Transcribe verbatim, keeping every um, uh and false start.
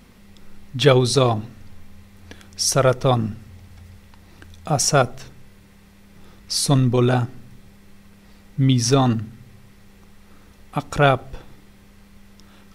جوزا، سرطان، اسد، سنبله، میزان، عقرب،